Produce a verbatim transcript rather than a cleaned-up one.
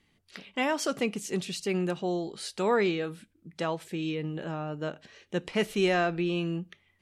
And I also think it's interesting, the whole story of Delphi and uh, the the Pythia being